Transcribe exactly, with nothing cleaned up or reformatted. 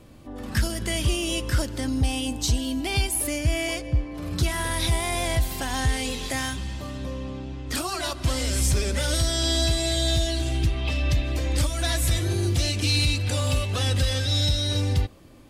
खुद ही खुद में जीने से क्या है फायदा, थोड़ा पर्सनल, थोड़ा जिंदगी को बदल।